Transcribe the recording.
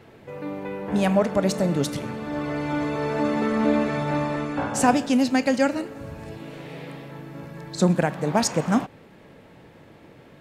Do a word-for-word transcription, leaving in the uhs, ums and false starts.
Mi amor por esta industria. ¿Sabe quién es Michael Jordan? Es un crack del básquet, ¿no?